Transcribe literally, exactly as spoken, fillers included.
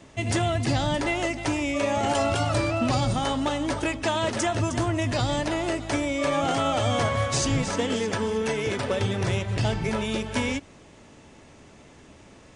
जो ध्यान किया महामंत्र का जब गुणगान किया, शीतल हुए पल में अग्नि की